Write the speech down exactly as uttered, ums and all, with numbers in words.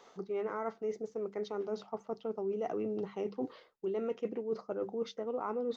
يعني انا اعرف ناس مثلا ما كانش عندها صحاب فتره طويله قوي من حياتهم، ولما كبروا واتخرجوا واشتغلوا عملوا